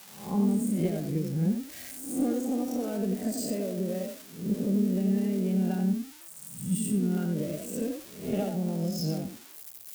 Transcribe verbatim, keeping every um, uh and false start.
anlamsız geldi gözüme. Sonra sonralarda birkaç şey oldu ve bunun üzerine yeniden düşünmem gerekti. Birazdan anlatacağım.